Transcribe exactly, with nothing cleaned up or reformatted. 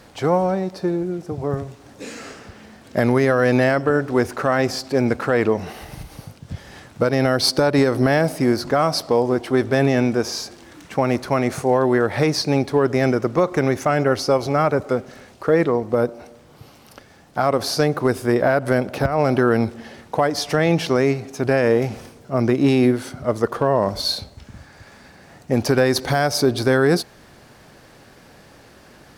Joy to the world. And we are enamored with Christ in the cradle. But in our study of Matthew's Gospel, which we've been in this twenty twenty-four, we are hastening toward the end of the book, and we find ourselves not at the cradle, but out of sync with the Advent calendar, and quite strangely today, on the eve of the cross. In today's passage, there is